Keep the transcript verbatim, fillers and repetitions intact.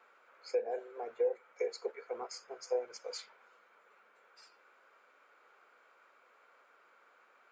Será el mayor telescopio jamás lanzado al espacio.